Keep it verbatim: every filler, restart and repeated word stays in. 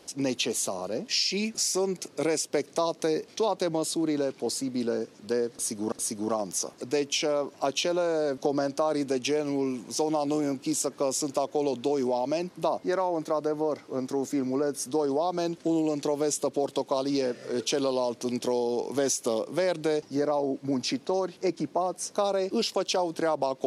necesare și sunt respectate toate măsurile posibile de sigur- siguranță. Deci acele comentarii de genul zona nu e închisă că sunt acolo doi oameni, da, erau într-adevăr într-un filmuleț doi oameni, unul într-o vestă portocalie, celălalt într-o vestă verde, erau muncitori echipați care își făceau treaba acolo.